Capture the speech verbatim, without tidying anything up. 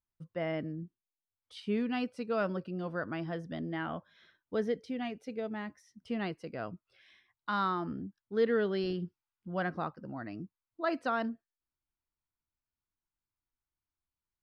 been two nights ago. I'm looking over at my husband now. Was it two nights ago, Max? Two nights ago. Um, literally one o'clock in the morning. Lights on.